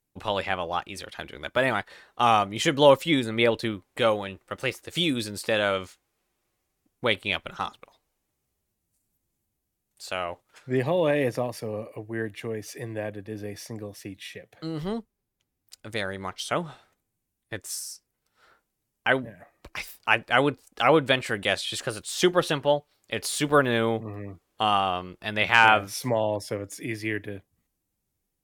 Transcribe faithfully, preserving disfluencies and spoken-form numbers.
will probably have a lot easier time doing that. But anyway, um, you should blow a fuse and be able to go and replace the fuse instead of waking up in a hospital. So the Hull A is also a weird choice in that it is a single seat ship. Mm-hmm. Very much so. It's I, yeah. I I I would I would venture a guess just because it's super simple, it's super new, mm-hmm. um, and they have yeah, it's small, so it's easier to